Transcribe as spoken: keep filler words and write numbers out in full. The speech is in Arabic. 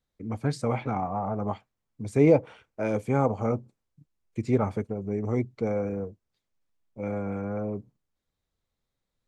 ما فيهاش سواحل ع- على بحر، بس هي آه، فيها بحيرات كتير على فكرة، زي بحيرة آه، آه،